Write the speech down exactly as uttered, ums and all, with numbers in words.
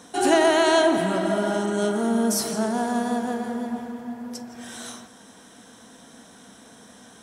Perilous fight.